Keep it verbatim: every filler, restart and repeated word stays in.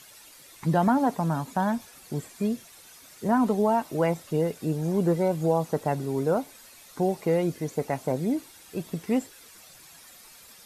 Demande à ton enfant aussi l'endroit où est-ce qu'il voudrait voir ce tableau-là pour qu'il puisse être à sa vue et qu'il puisse